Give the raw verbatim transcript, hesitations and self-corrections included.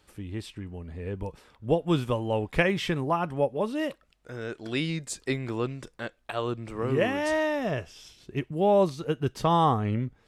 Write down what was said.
for your history one here, but what was the location, lad? What was it? Uh, Leeds, England, at Elland Road. Yes, it was at the time